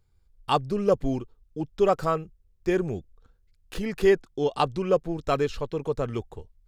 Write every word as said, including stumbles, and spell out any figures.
আব্দুল্লাহপুর, উত্তরাখান, তেরমুখ, খিলক্ষেত ও আব্দুল্লাহপুর তাদের সতর্কতার লক্ষ্য